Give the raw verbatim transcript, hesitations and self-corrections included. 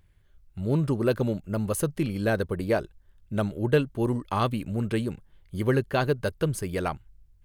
மூன்று உலகமும் நம் வசத்தில் இல்லாதபடியால் நம் உடல் பொருள் ஆவி மூன்றையும் இவளுக்காகத் தத்தம் செய்யலாம்.